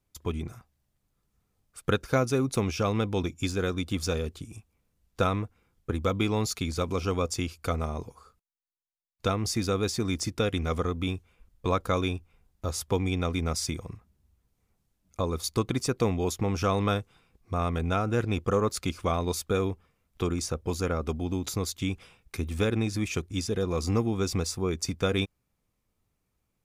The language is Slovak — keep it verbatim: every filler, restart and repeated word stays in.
Hospodina. V predchádzajúcom žalme boli Izraeliti v zajatí. Tam, pri babylonských zavlažovacích kanáloch. Tam si zavesili citári na vrby, plakali a spomínali na Sion. Ale v stotridsiatom ôsmom žalme máme nádherný prorocký chválospev, ktorý sa pozerá do budúcnosti, keď verný zvyšok Izraela znovu vezme svoje citary